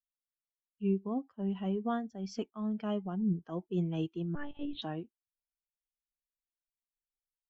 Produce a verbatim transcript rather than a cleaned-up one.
如果佢喺灣仔適安街搵唔到便利店買汽水